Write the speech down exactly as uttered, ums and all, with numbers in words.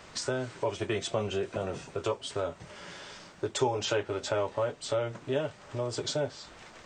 It's there. Obviously being spongy, it kind of adopts the, the torn shape of the tailpipe, so yeah, another success.